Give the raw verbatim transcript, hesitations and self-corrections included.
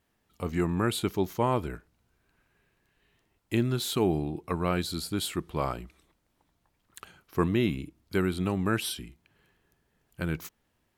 of your merciful Father. In the soul arises this reply, for me there is no mercy, and it